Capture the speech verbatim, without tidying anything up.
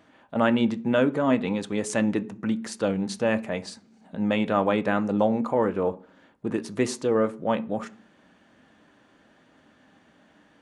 and I needed no guiding as we ascended the bleak stone staircase and made our way down the long corridor with its vista of whitewashed